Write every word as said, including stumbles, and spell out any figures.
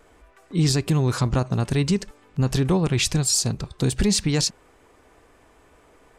и закинул их обратно на трейдит на три доллара и четырнадцать центов. То есть, в принципе, я